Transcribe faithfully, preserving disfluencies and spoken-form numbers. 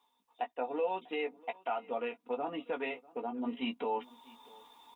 একটা হলো যে একটা দলের প্রধান হিসাবে প্রধানমন্ত্রী তো